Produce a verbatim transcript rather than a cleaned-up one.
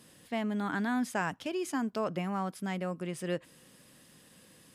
エフエム のアナウンサーケリーさんと電話をつないでお送りする